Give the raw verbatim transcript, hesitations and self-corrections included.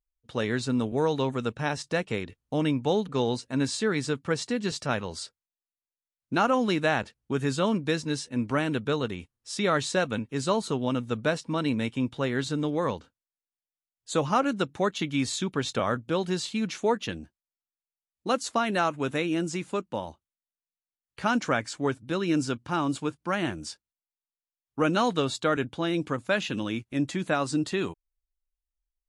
players in the world over the past decade, owning bold goals and a series of prestigious titles. Not only that, with his own business and brand ability, C R seven is also one of the best money-making players in the world. So how did the Portuguese superstar build his huge fortune? Let's find out with A N Z Football. Contracts worth billions of pounds with brands. Ronaldo started playing professionally in two thousand two.